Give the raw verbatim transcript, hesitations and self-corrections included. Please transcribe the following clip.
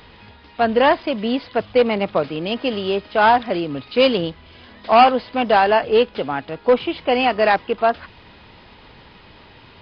पंद्रह से बीस पत्ते मैंने पुदीने के लिए, चार हरी मिर्चें ली और उसमें डाला एक टमाटर। कोशिश करें अगर आपके पास